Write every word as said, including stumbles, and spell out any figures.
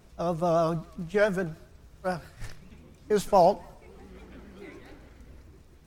of uh, Jevin, uh, his fault.